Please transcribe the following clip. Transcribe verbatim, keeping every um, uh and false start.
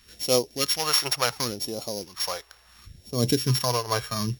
So let's pull this into my phone and see how it looks like. So I just installed it on my phone.